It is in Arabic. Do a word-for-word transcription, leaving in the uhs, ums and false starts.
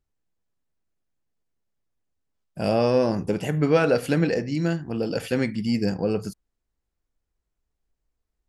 اه، انت بتحب بقى الافلام القديمة ولا الافلام الجديدة ولا بتت...